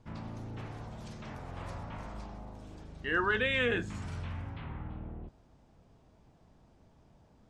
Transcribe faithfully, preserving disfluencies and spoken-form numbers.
Here it is.